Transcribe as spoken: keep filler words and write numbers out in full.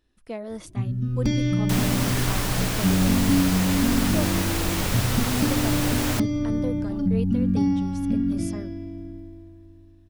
if Gerolstein would become the president, had undergone greater dangers in his service.